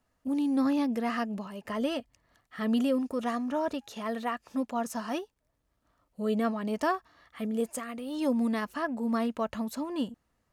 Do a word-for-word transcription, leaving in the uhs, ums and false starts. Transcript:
उनी नयाँ ग्राहक भएकाले हामीले उनको राम्ररी ख्याल राख्नुपर्छ है। होइन भने त हामीले चाँडै यो मुनाफा गुमाइपठाउँछौँ नि।